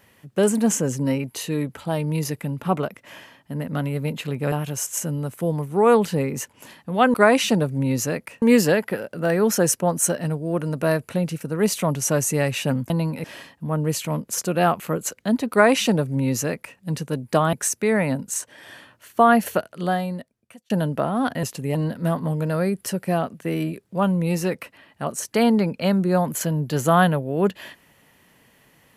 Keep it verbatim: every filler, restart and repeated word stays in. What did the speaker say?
Businesses need to play music in public, and that money eventually goes to artists in the form of royalties. And one creation of music, music, they also sponsor an award in the Bay of Plenty for the Restaurant Association. And one restaurant stood out for its integration of music into the dining experience. Fife Lane Kitchen and Bar, as to the inn Mount Maunganui, took out the One Music Outstanding Ambience and Design Award.